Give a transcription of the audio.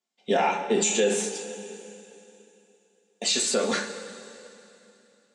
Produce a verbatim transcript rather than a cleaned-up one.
Yeah, it's just, it's just so,